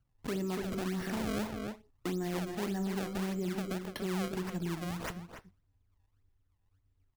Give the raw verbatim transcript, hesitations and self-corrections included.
kwenye makabila haya unayofanya moja kwa moja mpaka kutoa kama